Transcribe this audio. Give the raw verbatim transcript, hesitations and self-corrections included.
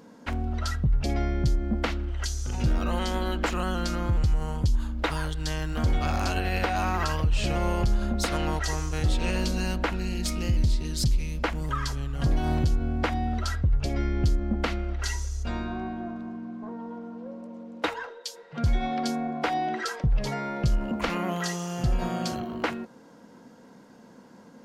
I don't wanna try no more. Mas nem nobody out show. Someone com beleza, please let's just keep moving on.